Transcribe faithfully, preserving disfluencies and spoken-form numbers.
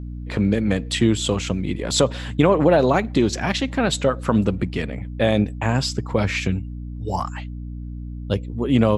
commitment to social media. So, you know what, what I like to do is actually kind of start from the beginning and ask the question, why? Like, you know,